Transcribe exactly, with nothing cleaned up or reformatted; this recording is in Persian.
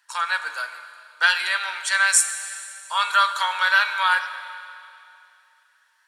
خانه بدانیم. بقیه ممکن است آن را کاملا معد